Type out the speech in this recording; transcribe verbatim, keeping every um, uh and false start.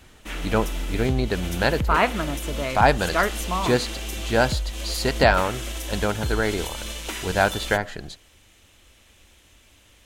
You don't you don't even need to meditate. Five minutes a day. Five minutes. Start small. Just just sit down and don't have the radio on without distractions.